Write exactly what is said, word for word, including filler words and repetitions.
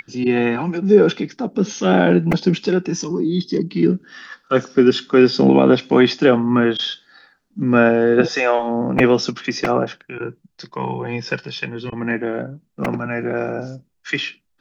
dizia, oh meu Deus, o que é que está a passar? Nós temos de ter atenção a isto e aquilo. Claro que depois as coisas são levadas para o extremo, mas, mas assim, a um nível superficial, acho que tocou em certas cenas de uma maneira, de uma maneira fixe.